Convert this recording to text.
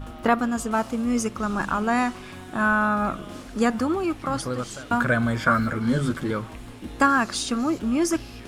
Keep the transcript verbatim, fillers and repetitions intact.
треба називати мюзиклами, але е, я думаю просто, можливо, це що... окремий жанр мюзиклів. Так, що мюзик,